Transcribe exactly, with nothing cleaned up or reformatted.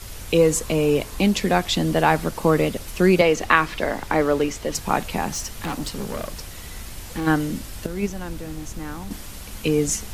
is a introduction that I've recorded three days after I released this podcast out into the world. Um, the reason I'm doing this now is